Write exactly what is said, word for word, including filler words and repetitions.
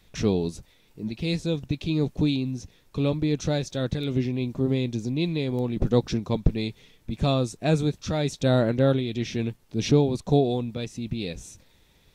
shows. In the case of The King of Queens, Columbia TriStar Television Incorporated remained as an in-name only production company because, as with TriStar and Early Edition, the show was co-owned by C B S.